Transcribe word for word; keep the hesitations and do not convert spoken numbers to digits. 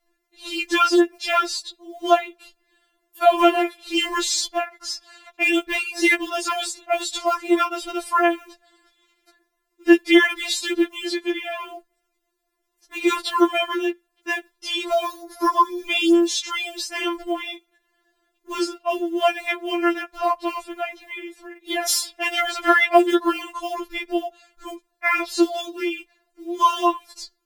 He doesn't just like the weather, he respects and obeys evil as I was, I was talking about this with a friend. The Dare to Be Stupid music video. You have to remember that, that Devo, from a mainstream standpoint, was a one-hit wonder that popped off in nineteen eighty-three. Yes, and there was a very underground cult of people who absolutely loved